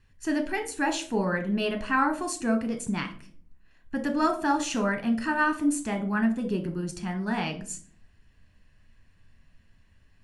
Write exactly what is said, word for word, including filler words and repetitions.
So the prince rushed forward and made a powerful stroke at its neck. But the blow fell short and cut off instead one of the Gigaboo's ten legs.